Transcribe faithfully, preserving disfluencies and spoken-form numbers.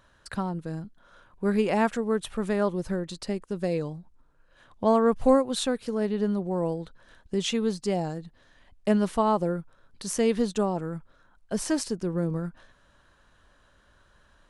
convent, where he afterwards prevailed with her to take the veil. While a report was circulated in the world that she was dead, and the father, to save his daughter, assisted the rumor,